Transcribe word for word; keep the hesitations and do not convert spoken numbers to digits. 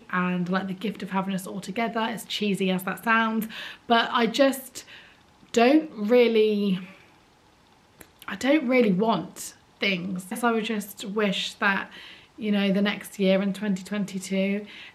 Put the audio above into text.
and like the gift of having us all together, as cheesy as that sounds. But I just don't really, I don't really want things. I guess I would just wish that, you know, the next year in twenty twenty-two,